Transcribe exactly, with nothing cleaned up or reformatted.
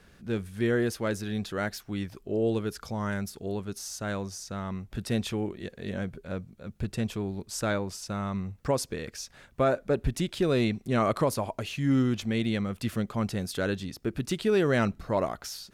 the various ways that it interacts with all of its clients, all of its sales um, potential, you know, uh, uh, potential sales um, prospects. But but particularly, you know, across a, a huge medium of different content strategies, but particularly around products.